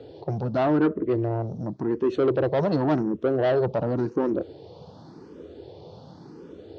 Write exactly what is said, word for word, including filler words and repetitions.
computadora porque no, no porque estoy solo para comer y digo, bueno, me pongo algo para ver de fondo.